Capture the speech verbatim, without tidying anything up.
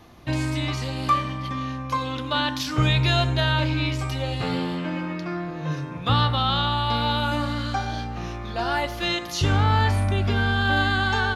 Pulled my trigger, now he's dead. Mama, life had just begun.